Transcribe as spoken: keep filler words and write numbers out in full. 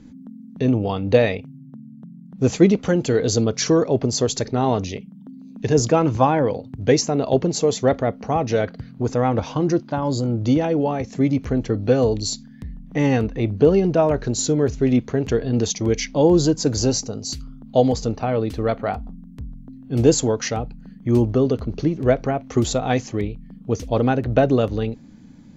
in one day. The three D printer is a mature open source technology. It has gone viral based on the open source RepRap project with around one hundred thousand D I Y three D printer builds and a billion dollar consumer three D printer industry which owes its existence almost entirely to RepRap. In this workshop, you will build a complete RepRap Prusa i three with automatic bed leveling